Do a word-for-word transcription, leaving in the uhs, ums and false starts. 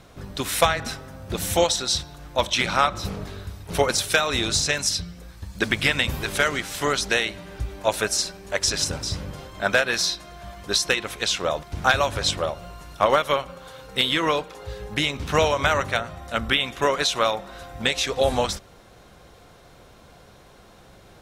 to fight the forces of jihad for its values since the beginning, the very first day of its existence. And that is the State of Israel. I love Israel. However, in Europe, being pro-America and being pro-Israel makes you almost